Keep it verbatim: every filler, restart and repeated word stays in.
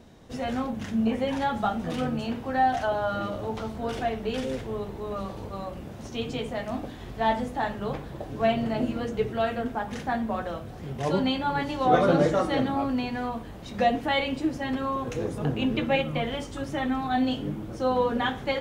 నిజంగా బంకర్లో నేను కూడా ఒక ఫోర్ ఫైవ్ డేస్ స్టే చేశాను రాజస్థాన్లో when he was diploid on Pakistan border. So నేను అవన్నీ వార్స్ చూశాను, నేను గన్ ఫైరింగ్ చూశాను, ఇంటిపై టెర్రరిస్ట్ చూశాను అన్నీ. సో నాకు